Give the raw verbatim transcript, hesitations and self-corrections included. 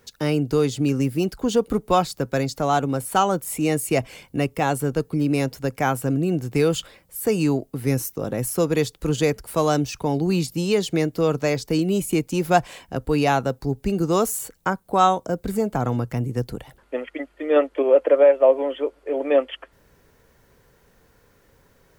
em dois mil e vinte, cuja proposta para instalar uma sala de ciência na Casa de Acolhimento da Casa Menino de Deus saiu vencedora. É sobre este projeto que falamos com Luís Dias, mentor desta iniciativa apoiada pelo Pingo Doce, à qual apresentaram uma candidatura. Temos conhecimento através de alguns elementos que